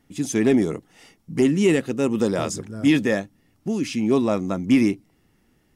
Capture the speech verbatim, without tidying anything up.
için söylemiyorum. Belli yere kadar bu da lazım. Tabii, bir de bu işin yollarından biri